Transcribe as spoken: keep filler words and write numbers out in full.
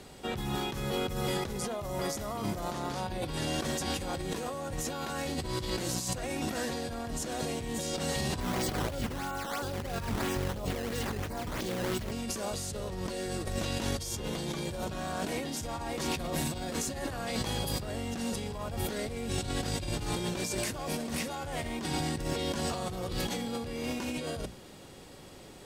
There's always no right to carry your time. There's a slavery onto this. Your dreams are so new. See the man inside. Come back tonight, a friend you wanna free. There's a coffin calling. I hope you read.